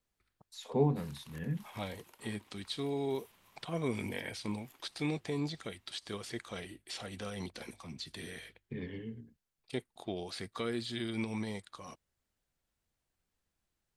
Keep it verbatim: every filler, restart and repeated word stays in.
そうなんですね。はい。えっと、一応、多分ね、その靴の展示会としては世界最大みたいな感じで、ええ、結構世界中のメーカー